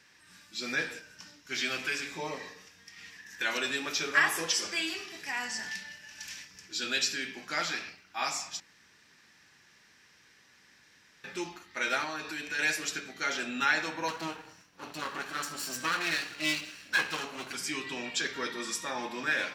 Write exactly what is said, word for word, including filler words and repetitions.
Жанет, кажи на тези хора. Трябва ли да има червена аз точка? Аз ще им покажа. Жанет ще ви покаже. Аз ще... Тук предаването интересно ще покаже най-доброто от това прекрасно създание и не толкова красивото момче, което е застанало до нея.